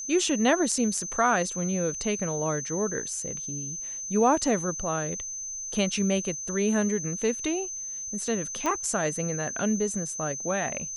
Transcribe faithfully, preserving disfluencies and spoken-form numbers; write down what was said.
"You should never seem surprised when you have taken a large order," said he. "You ought to have replied, 'Can't you make it three hundred and fifty?' instead of capsizing in that unbusinesslike way."